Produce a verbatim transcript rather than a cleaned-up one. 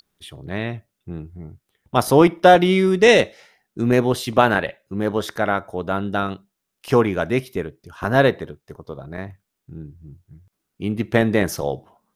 でしょうね。うんうん。まあそういった理由で、梅干し離れ、梅干しからこうだんだん距離ができてるっていう、離れてるってことだね。うんうんうん。Independence of